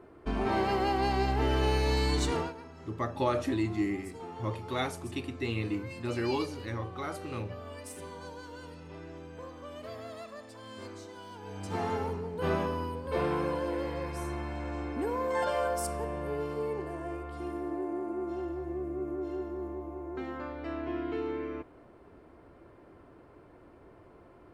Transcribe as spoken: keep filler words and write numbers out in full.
Do pacote ali de rock clássico, o que que tem ali? Guns N' Roses é rock clássico ou não?